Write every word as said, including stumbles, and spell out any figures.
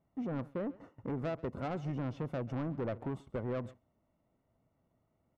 Juge en fait, Eva Petra, juge en chef adjointe de la Cour supérieure du